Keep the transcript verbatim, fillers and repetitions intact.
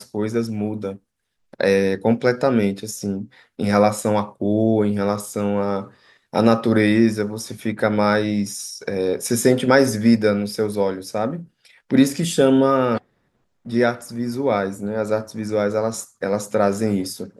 coisas muda é, completamente, assim, em relação à cor, em relação à, à natureza, você fica mais, é, você sente mais vida nos seus olhos, sabe? Por isso que chama de artes visuais, né? As artes visuais, elas, elas trazem isso.